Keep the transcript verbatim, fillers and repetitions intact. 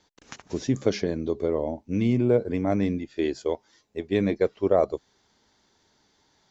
Così facendo, però, Neil rimane indifeso e viene catturato.